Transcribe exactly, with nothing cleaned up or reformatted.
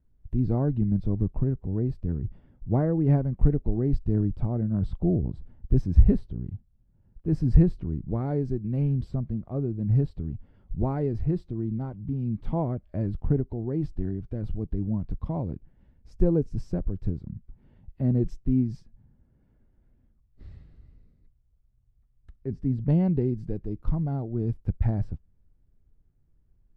these arguments over critical race theory. Why are we having critical race theory taught in our schools? This is history. This is history. Why is it named something other than history? Why is history not being taught as critical race theory, if that's what they want to call it? Still, it's the separatism. And it's these it's these band-aids that they come out with to pacify.